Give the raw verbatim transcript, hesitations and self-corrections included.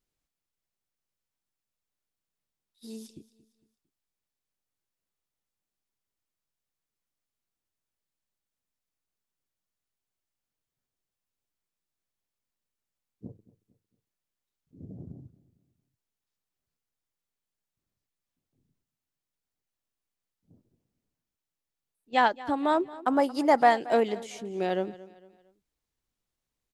Y- Ya tamam ama yine ben öyle düşünmüyorum.